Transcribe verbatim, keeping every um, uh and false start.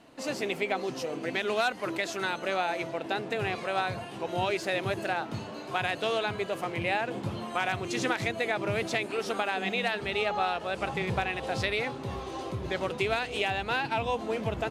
Eso significa mucho, en primer lugar porque es una prueba importante, una prueba como hoy se demuestra para todo el ámbito familiar, para muchísima gente que aprovecha incluso para venir a Almería para poder participar en esta serie deportiva y además algo muy importante.